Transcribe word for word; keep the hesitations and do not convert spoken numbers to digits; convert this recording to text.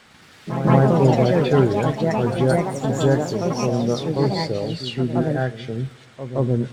Mycobacteria eject ejected from the host cells through the action of an